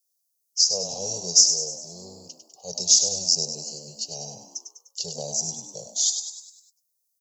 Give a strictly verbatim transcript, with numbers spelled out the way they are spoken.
سالهای بسیار دور پادشاهی زندگی می‌کرد که وزیری داشت.